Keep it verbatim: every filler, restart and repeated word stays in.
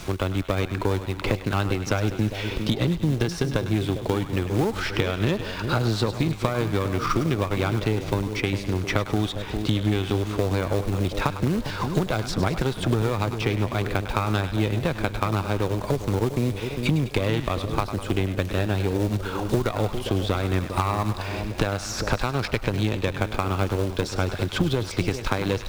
Und dann die beiden goldenen Ketten an den Seiten. Die Enden, das sind dann hier so goldene Wurfsterne. Also es ist auf jeden Fall ja, eine schöne Variante von Jason und Chakos, die wir so vorher auch noch nicht hatten. Und als weiteres Zubehör hat Jay noch ein Katana hier in der Katana-Halterung auf dem Rücken, in Gelb, also passend zu dem Bandana hier oben oder auch zu seinem Arm. Das Katana steckt dann hier in der Katana-Halterung, das halt ein zusätzliches Teil ist,